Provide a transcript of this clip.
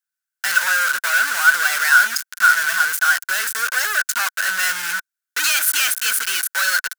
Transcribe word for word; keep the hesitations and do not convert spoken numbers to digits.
and oil at the bottom, or other way around. Can't remember how the science works. Is it oil at the top and then... Yes, yes, yes, it is. Oil at the